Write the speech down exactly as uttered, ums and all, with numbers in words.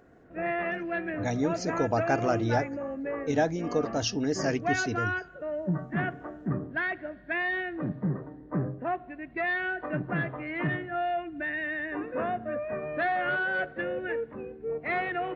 Gainontzeko bakarlariak eraginkortasunez aritu ziren.